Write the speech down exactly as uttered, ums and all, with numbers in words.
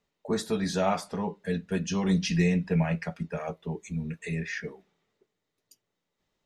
Questo disastro è il peggior incidente mai capitato in un airshow.